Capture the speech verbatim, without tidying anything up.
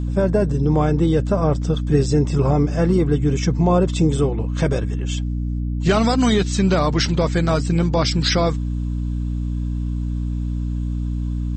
Fərdədir, nümayəndə heyəti artıq Prezident İlham Əliyevlə görüşüb, Maarif Çingizoğlu xəbər verir. Yanvarın on yeddisində ABŞ Müdafiə Nazirinin baş müşaviri